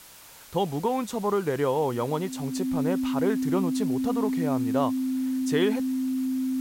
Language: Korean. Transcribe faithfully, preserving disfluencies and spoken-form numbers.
더 무거운 처벌을 내려 영원히 정치판에 발을 들여놓지 못하도록 해야 합니다. 제일 해...